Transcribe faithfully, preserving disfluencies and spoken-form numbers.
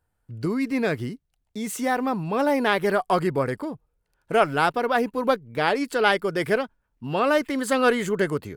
दुई दिनअघि इसिआरमा मलाई नाघेर अघि बढेको र लापरवाहीपूर्वक गाडी चलाएको देखेर मलाई तिमीसँग रिस उठेको थियो।